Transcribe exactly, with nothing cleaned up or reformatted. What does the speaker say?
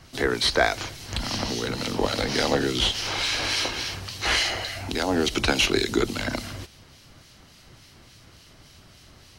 Parent staff. Oh, wait a minute, Wiley. Gallagher's... Gallagher's potentially a good man.